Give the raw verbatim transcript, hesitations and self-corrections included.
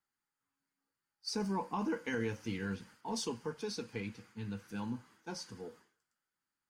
Several other area theatres also participate in the film festival.